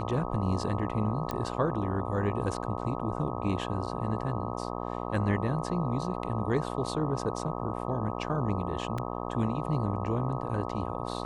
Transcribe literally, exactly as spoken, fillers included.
Japanese entertainment is hardly regarded as complete without geishas in attendance, and their dancing, music, and graceful service at supper form a charming addition to an evening of enjoyment at a tea house.